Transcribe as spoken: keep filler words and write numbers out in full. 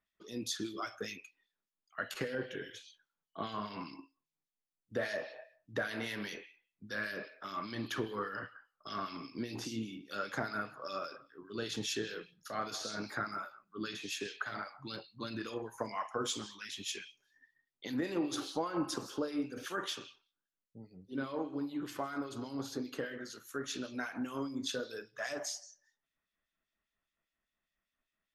into, I think, our characters, um, that dynamic, that uh, mentor, um, mentee uh, kind of uh, relationship, father-son kind of relationship kind of blend, blended over from our personal relationship. And then it was fun to play the friction. Mm-hmm. You know, when you find those moments in the characters of friction of not knowing each other, that's